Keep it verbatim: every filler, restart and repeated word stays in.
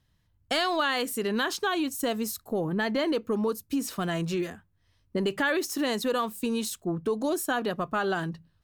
N Y S C, the National Youth Service Corps, na dem dey promote peace for Nigeria. Dem dey carry students wey don finish school to go serve their papa land